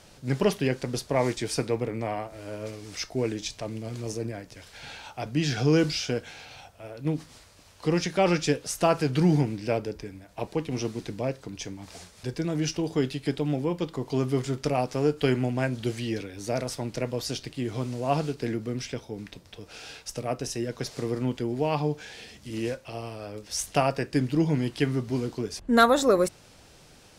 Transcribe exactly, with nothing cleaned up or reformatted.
Не просто як тебе справи, чи все добре на, е, в школі, чи там на, на заняттях, а більш глибше, е, ну, коротше кажучи, стати другом для дитини, а потім вже бути батьком чи матером. Дитина відштовхує тільки в тому випадку, коли ви вже втратили той момент довіри. Зараз вам треба все ж таки його налагодити любим шляхом, тобто старатися якось привернути увагу і а, стати тим другом, яким ви були колись. На важливості